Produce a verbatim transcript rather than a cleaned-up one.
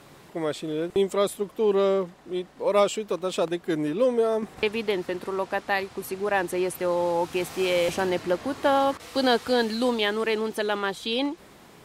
Cu mașinile, infrastructură, orașul tot așa de când e lumea. Evident, pentru locatari cu siguranță este o chestie așa neplăcută. Până când lumea nu renunță la mașini,